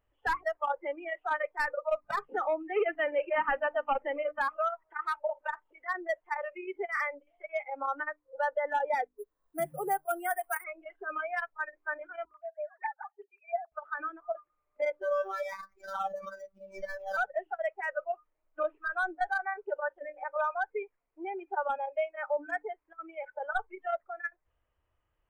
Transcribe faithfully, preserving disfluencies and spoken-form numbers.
شهر فاطمی اشاره کرد و گفت بخش عمده زندگی حضرت فاطمه زهرا تحقق بخشیدن به ترویج اندیشه امامت و ولایت بود. مسئول بنیاد فرهنگ اجتماعی افغانستانی‌های موقعی در بخش دیگری از سخنان خود به دعای اخیر عالمان دینی در ایران اشاره کرد و گفت دشمنان بدانند که با چنین اقداماتی نمیتوانند بین امت اسلامی اختلاف ایجاد کنند